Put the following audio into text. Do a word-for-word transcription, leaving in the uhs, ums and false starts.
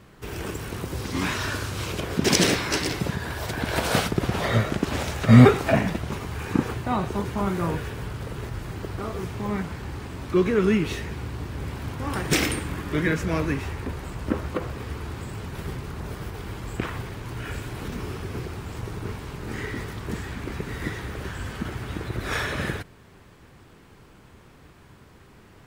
That was so fun though. That was fun. Go get a leash. Why? Go get a small leash.